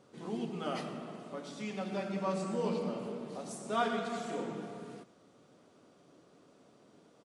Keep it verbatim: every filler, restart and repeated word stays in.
Трудно, почти иногда невозможно оставить все.